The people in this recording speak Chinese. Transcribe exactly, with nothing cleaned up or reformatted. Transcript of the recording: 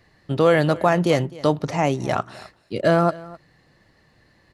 很多人的观点都不太一样。也呃，